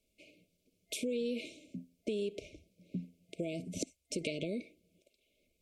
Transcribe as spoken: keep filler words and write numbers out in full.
Three deep breaths together.